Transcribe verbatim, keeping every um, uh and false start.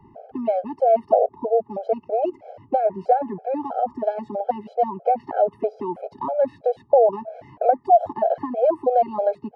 Mariette heeft al opgeroepen, maar zeker weet, naar de Zuiderbeuren af te reizen om nog even snel een kerstoutfitje of iets anders te scoren. Maar toch uh, gaan heel veel Nederlanders die